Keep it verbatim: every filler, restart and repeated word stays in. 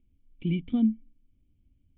glitren